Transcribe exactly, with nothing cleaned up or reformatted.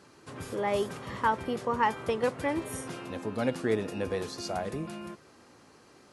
Like how people have fingerprints. And if we're going to create an innovative society,